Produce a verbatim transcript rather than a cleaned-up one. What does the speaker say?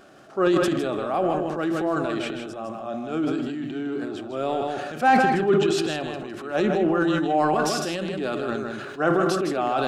pray together. I want to pray for our nation, as I, I know that you do as well. In fact, if you would just stand with me, if you're able where you are, let's stand together in reverence to God.